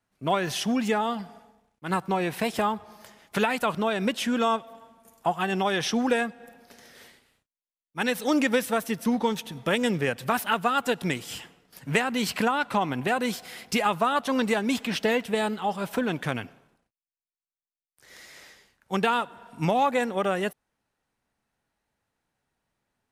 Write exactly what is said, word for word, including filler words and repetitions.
neues Schuljahr, man hat neue Fächer, vielleicht auch neue Mitschüler, auch eine neue Schule. Man ist ungewiss, was die Zukunft bringen wird. Was erwartet mich? Werde ich klarkommen? Werde ich die Erwartungen, die an mich gestellt werden, auch erfüllen können? Und da morgen oder jetzt